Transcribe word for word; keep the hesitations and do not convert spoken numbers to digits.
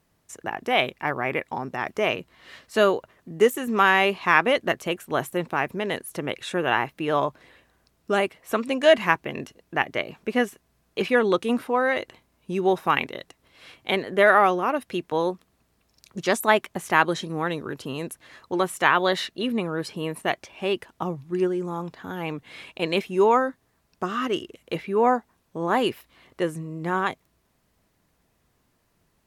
that day. I write it on that day. So this is my habit that takes less than five minutes to make sure that I feel like something good happened that day. Because if you're looking for it, you will find it. And there are a lot of people, just like establishing morning routines, will establish evening routines that take a really long time. And if your body, if your life does not